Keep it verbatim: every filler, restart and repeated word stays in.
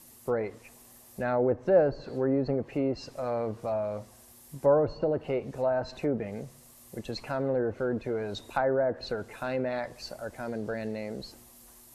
for age. Now with this, we're using a piece of uh, borosilicate glass tubing, which is commonly referred to as Pyrex or Kymax, our common brand names.